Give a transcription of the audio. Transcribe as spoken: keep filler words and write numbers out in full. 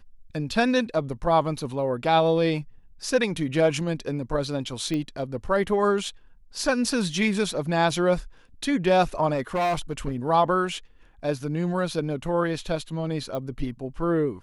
intendant of the province of Lower Galilee, sitting to judgment in the presidential seat of the praetors, sentences Jesus of Nazareth to death on a cross between robbers, as the numerous and notorious testimonies of the people prove.